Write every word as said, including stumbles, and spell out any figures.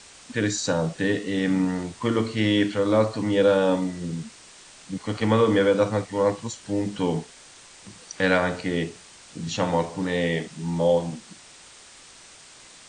interessante. E mh, quello che fra l'altro mi era mh, in qualche modo mi aveva dato anche un altro spunto era anche, diciamo, alcune mo-